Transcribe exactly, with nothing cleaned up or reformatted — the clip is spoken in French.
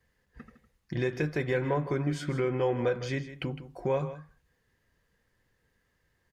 Il était également connu sous le nom Majid Touggourt.